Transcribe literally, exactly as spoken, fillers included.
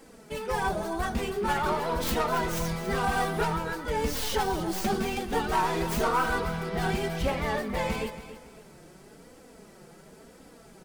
I make my own choice. Now I run this show, so leave the lights on. No, you can't make